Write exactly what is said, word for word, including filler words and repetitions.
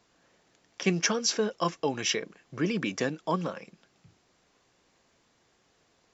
Can transfer of ownership really be done online?